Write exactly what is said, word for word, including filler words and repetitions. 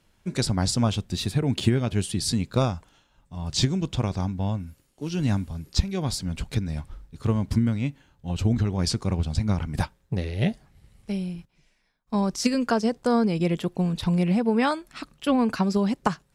께서 말씀하셨듯이 새로운 기회가 될 수 있으니까 어, 지금부터라도 한번 꾸준히 한번 챙겨봤으면 좋겠네요. 그러면 분명히 어, 좋은 결과가 있을 거라고 저는 생각을 합니다. 네. 네. 어, 지금까지 했던 얘기를 조금 정리를 해보면 학종은 감소했다.